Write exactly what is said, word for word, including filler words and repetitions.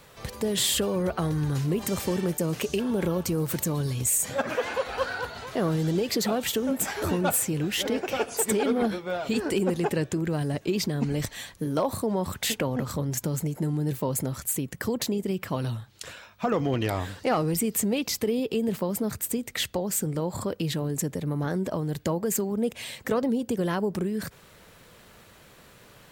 The Shore am Mittwochvormittag im Radio für die Wallis. Ja, in der nächsten halben Stunde kommt es hier lustig. Das Thema heute in der Literaturwelle ist nämlich «Lachen macht stark» und das nicht nur in der Fasnachtszeit. Kurt Schneidrig, hallo. Hallo Monja. Ja, wir sind mit drin in der Fasnachtszeit. Spass und Lachen ist also der Moment an der Tagesordnung. Gerade im heutigen Leben braucht